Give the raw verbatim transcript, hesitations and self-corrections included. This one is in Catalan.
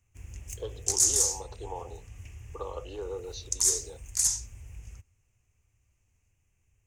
Ell volia el matrimoni, però havia de decidir ella.